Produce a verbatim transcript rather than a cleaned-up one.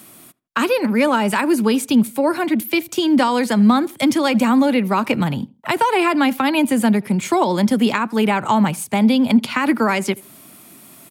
I didn't realize I was wasting four hundred fifteen dollars a month until I downloaded Rocket Money. I thought I had my finances under control until the app laid out all my spending and categorized it